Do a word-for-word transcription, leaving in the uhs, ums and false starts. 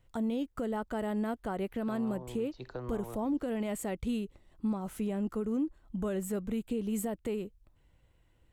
अनेक कलाकारांना कार्यक्रमांमध्ये परफॉर्म करण्यासाठी माफियांकडून बळजबरी केली जाते.